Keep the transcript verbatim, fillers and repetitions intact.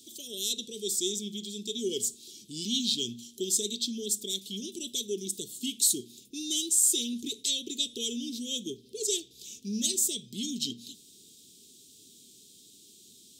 falado para vocês em vídeos anteriores. Legion consegue te mostrar que um protagonista fixo nem sempre é obrigatório no jogo. Pois é, nessa build...